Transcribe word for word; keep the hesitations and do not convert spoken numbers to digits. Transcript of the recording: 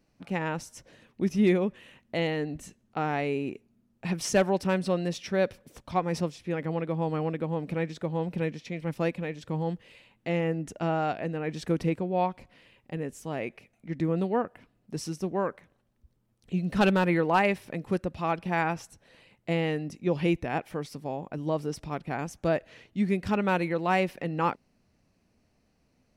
podcasts with you, and I have several times on this trip caught myself just being like, I want to go home. I want to go home. Can I just go home? Can I just change my flight? Can I just go home? And, uh, and then I just go take a walk, and it's like, you're doing the work. This is the work. You can cut them out of your life and quit the podcast, and you'll hate that. First of all, I love this podcast, but you can cut them out of your life and not